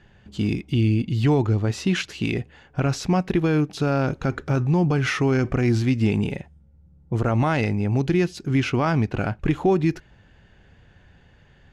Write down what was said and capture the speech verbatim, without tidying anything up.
и Йога Васиштхи рассматриваются как одно большое произведение. В Рамаяне мудрец Вишвамитра приходит